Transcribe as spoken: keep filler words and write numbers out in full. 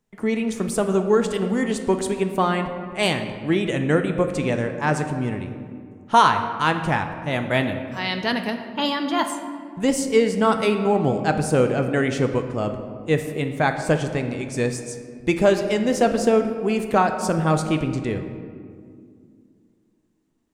readings from some of the worst and weirdest books we can find, and read a nerdy book together as a community. Hi, I'm Cap. Hey, I'm Brandon. Hi, I'm Danica. Hey, I'm Jess. This is not a normal episode of Nerdy Show Book Club, if in fact such a thing exists, because in this episode, we've got some housekeeping to do.